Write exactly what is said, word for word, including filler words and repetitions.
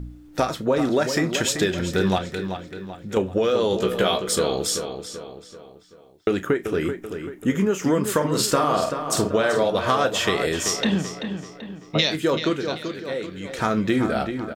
That's way That's less way interesting less than, like, than, like, than like the world of Dark Souls. Really quickly, you can just run from the start to where all the hard shit is. Like, yeah, if you're yeah, good at the game, you can do that.